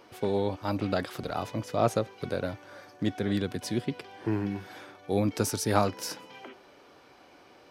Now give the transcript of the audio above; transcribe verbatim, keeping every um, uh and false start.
von, handelt eigentlich von der Anfangsphase, von dieser mittlerweile Beziehung. Mhm. Und dass er sie halt